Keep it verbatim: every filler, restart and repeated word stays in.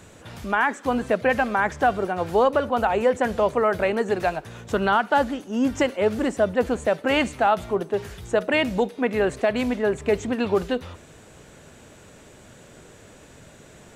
மேக்ஸ்க்கு வந்து செப்பரேட்டாக maths staff இருக்காங்க. வேர்பலுக்கு வந்து ஐஎல்ஸ் அண்ட் டோஃபலோட ட்ரைனர்ஸ் இருக்காங்க. So நாட்டாக்கு each and every சப்ஜெக்ட்ஸும் separate staffs கொடுத்து separate book material, study material, sketch material கொடுத்து